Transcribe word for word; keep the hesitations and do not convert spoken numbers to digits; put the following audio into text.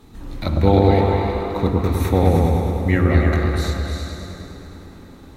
A boy could perform miracles.